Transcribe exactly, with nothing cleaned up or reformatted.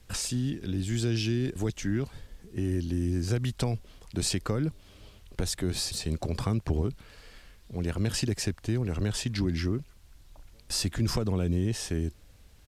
Si les usagers voitures et les habitants de ces cols, parce que c'est une contrainte pour eux, on les remercie d'accepter, on les remercie de jouer le jeu. C'est qu'une fois dans l'année, c'est